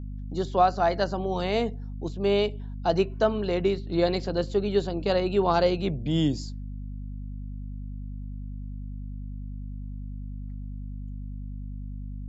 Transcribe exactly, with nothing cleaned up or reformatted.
जो स्वयं सहायता समूह है उसमें अधिकतम लेडीज यानी सदस्यों की जो संख्या रहेगी वहां रहेगी बीस।